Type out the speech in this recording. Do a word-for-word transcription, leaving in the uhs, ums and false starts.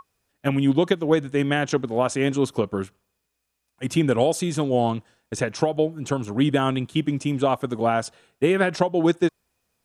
And when you look at the way that they match up with the Los Angeles Clippers, a team that all season long has had trouble in terms of rebounding, keeping teams off of the glass, they have had trouble with this